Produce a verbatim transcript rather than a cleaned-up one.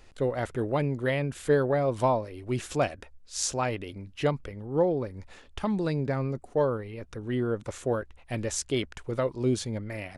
So after one grand farewell volley, we fled, sliding, jumping, rolling, tumbling down the quarry at the rear of the fort, and escaped without losing a man.